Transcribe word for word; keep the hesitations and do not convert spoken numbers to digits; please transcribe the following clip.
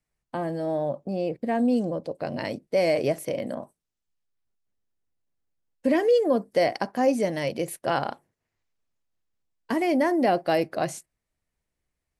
あのにフラミンゴとかがいて、野生の。フラミンゴって赤いじゃないですか。あれなんで赤いかし、